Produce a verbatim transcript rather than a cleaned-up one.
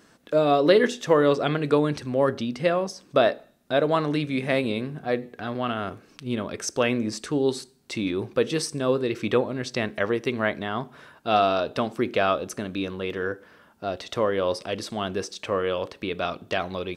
Uh, later tutorials, I'm going to go into more details, but I don't want to leave you hanging. I, I want to, you know, explain these tools to you, but just know that if you don't understand everything right now, uh, don't freak out. It's going to be in later uh, tutorials. I just wanted this tutorial to be about downloading